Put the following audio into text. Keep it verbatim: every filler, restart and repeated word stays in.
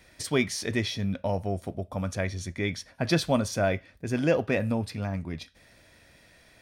This week's edition of All Football Commentators Are Gigs, I just want to say there's a little bit of naughty language.